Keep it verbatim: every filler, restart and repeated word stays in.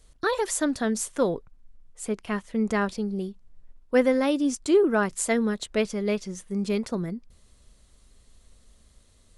"I have sometimes thought," said Catherine doubtingly, "whether ladies do write so much better letters than gentlemen."